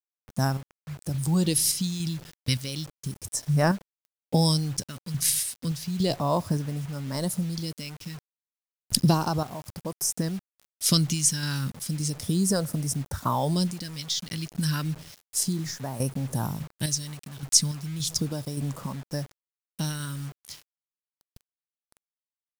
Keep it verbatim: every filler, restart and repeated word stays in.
Da, da wurde viel bewältigt. Ja? Und, und, und viele auch, also wenn ich nur an meine Familie denke, war aber auch trotzdem von dieser, von dieser Krise und von diesen Trauma, die da Menschen erlitten haben, viel Schweigen da. Also eine Generation, die nicht drüber reden konnte. Ähm,